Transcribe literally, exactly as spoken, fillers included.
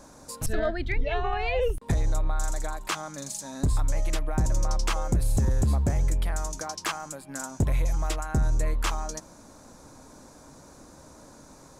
So what we drinking, yes. boys? Ain't no mind, I got common sense. I'm making it right in my promises. My bank account got commas now. They hitting my line, they calling.